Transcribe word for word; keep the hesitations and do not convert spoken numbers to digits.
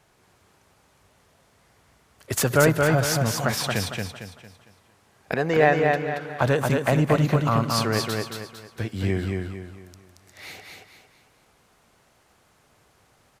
It's a very, it's a very personal, personal question. question. And in the, and end, end, I don't I think don't anybody, anybody can answer, answer it, it but you. you.